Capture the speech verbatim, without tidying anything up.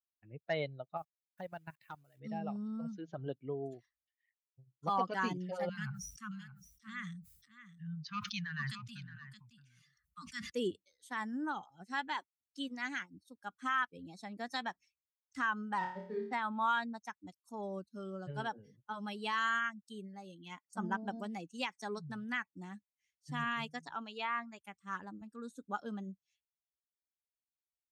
อ่านไม่เป็น แล้วก็ใครมันนะทำอะไรไอม่ได้หรอก ต้องซืม ้อสำเร็จรูป อืม แลพ้วอกปกัติน ฉันก็เธอล่ะ? ทำ อา อา อืม ชอบกินอะไร? ปกติ ปกติ ปกติฉันเหรอ ถ้าแบบกินอาหารสุขภาพ อย่างเงี้ย ฉันก็จะแบบทำ แบบ แซลมอนมาจากแมคโครเธอ แล้เวก็แบบออ เอามาย่างกิน อะไรอย่างเงี้ย สำหรับแบบวันไหนที่อยากจะลดน้ำหนักนะ ใช่ อือ ๆ ก็จะเอามาย่างในกระทะ แล้วมันก็รู้สึกว่า เออ มัน